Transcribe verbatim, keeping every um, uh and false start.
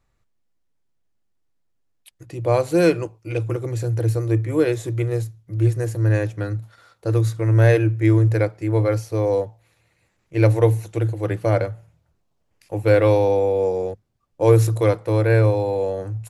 Di base, no- le- quello che mi sta interessando di più è sul business, business management, dato che secondo me è il più interattivo verso il lavoro futuro che vorrei fare, ovvero o assicuratore o